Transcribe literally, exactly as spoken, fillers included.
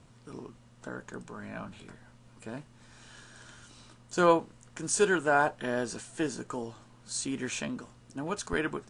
a little darker brown here. Okay, so consider that as a physical cedar shingle. Now what's great about